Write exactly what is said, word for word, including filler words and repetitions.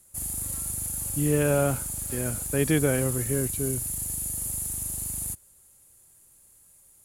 Yeah, yeah, they do that over here too.